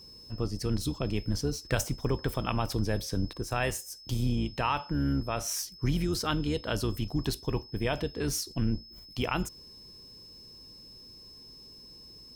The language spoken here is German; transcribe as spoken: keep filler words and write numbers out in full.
Position des Suchergebnisses, dass die Produkte von Amazon selbst sind. Das heißt, die Daten, was Reviews angeht, also wie gut das Produkt bewertet ist und die Anzahl